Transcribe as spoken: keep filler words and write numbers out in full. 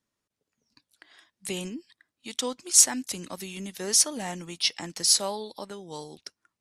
Then, you taught me something of a universal language and the soul of the world.